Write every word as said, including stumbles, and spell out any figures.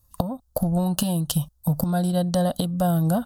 o ku bunkenke okumalira ddala ebbanga